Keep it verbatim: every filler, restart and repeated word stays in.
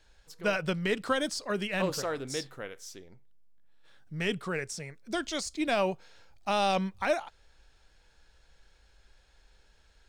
The the mid credits or the end? Oh, credits? Sorry, the mid credits scene. Mid credits scene. They're just, you know, um, I.